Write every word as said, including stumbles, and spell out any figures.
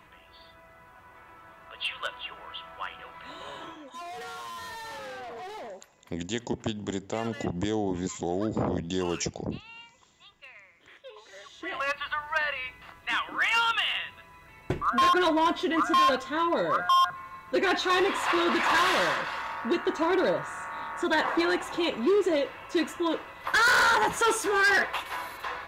base. But you left yours wide open. Где купить британку, белую веслоухую девочку? They're gonna launch it into the tower. They're gonna try and explode the tower with the Tartarus, so that Felix can't use it to explode. Ah, that's so smart!